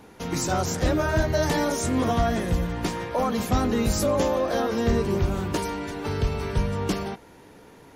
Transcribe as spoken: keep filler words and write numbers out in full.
Ich saß immer in der ersten Reihe und ich fand dich so erregend.